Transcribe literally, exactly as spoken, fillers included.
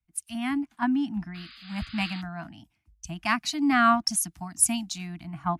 It's and a meet and greet with Megan Moroney. Take action now to support Saint Jude and help